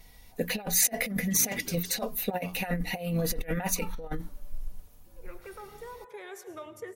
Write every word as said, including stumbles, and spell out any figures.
The club's second consecutive top-flight campaign was a dramatic one.